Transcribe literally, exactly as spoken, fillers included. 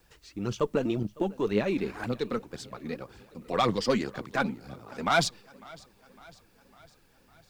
Si no sopla ni un poco de aire. Ah, no te preocupes, marinero. Por algo soy el capitán. Además...